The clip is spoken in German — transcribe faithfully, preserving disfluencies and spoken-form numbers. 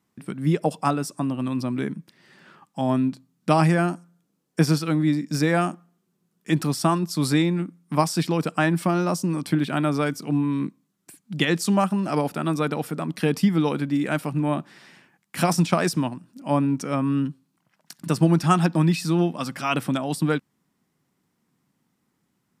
wird, wie auch alles andere in unserem Leben. Und daher ist es irgendwie sehr interessant zu sehen, was sich Leute einfallen lassen. Natürlich einerseits, um Geld zu machen, aber auf der anderen Seite auch verdammt kreative Leute, die einfach nur krassen Scheiß machen. Und ähm, das momentan halt noch nicht so, also gerade von der Außenwelt,